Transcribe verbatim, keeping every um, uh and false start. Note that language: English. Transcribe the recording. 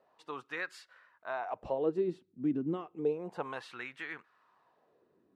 those dates. Uh, apologies, we did not mean to mislead you.